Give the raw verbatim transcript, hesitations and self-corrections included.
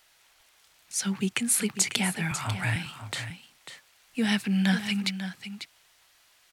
So we can sleep we together, can sleep all, together right. all right. You have nothing, you have to, nothing to